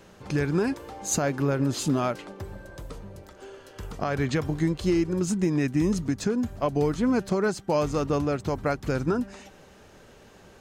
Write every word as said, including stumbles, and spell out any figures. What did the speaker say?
saygılarını sunar. Ayrıca bugünkü yayınımızı dinlediğiniz bütün Aborjin ve Torres Boğazı Adaları topraklarının